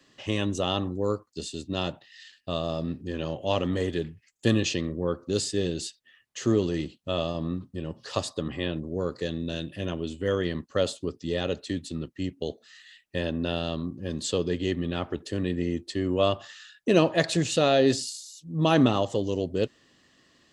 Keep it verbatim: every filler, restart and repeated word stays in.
hands-on work. This is not, um, you know, automated finishing work. This is truly, um, you know, custom hand work. And, and, and I was very impressed with the attitudes and the people. And, um, and so they gave me an opportunity to, uh, you know, exercise my mouth a little bit.